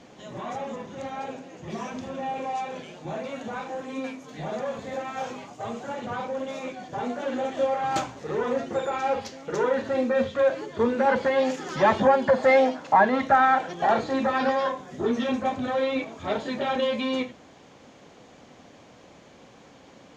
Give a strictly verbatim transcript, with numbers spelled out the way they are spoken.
मनीष भागोनी, मनोज सिराल, पंकज भागोनी, पंकज लचोरा, रोहित प्रकाश, रोहित सिंह बिष्ट, सुंदर सिंह, यशवंत सिंह, अनीता, हर्षी बानो, गुंजन कपलोई, हर्षिता नेगी।